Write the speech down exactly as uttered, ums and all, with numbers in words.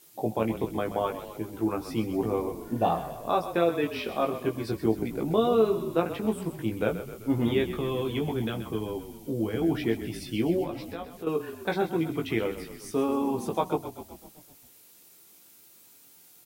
companii tot mai mari într-una singură. Da. Astea, deci, ar trebui să fie oprite. Mă, dar ce mă surprinde uh-huh. e că eu mă gândeam că U E-ul și F T C-ul așteaptă, ca așa spun după ceilalți, să, să facă